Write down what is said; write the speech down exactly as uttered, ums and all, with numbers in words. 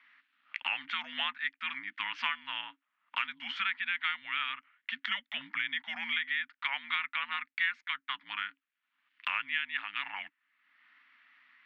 आमच्या रुमात एकतर नितळसाण ना आणि दुसरें कितें काय म्हळ्यार कितल्यो कंप्लेनी करून लेगीत कामगार कानार केस काडटात मरे. आनी आनी हांगा राव